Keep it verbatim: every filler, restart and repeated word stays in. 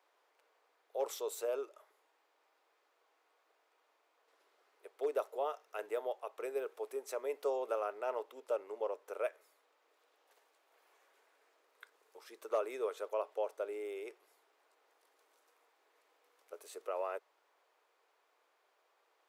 Orsocell, e poi da qua andiamo a prendere il potenziamento della nanotuta numero tre, uscita da lì dove c'è quella porta lì, state sempre avanti.